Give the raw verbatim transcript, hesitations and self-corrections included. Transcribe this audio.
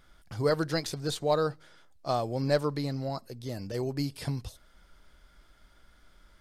Whoever drinks of this water uh, will never be in want again. They will be completely